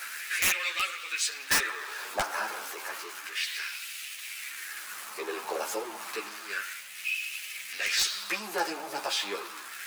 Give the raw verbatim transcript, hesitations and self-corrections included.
Pero a lo largo del sendero la tarde cayendo está. En el corazón tenía la espina de una pasión